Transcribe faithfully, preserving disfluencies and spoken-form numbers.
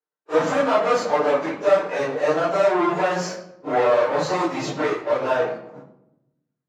The phone numbers of the victim and another witness were also displayed online.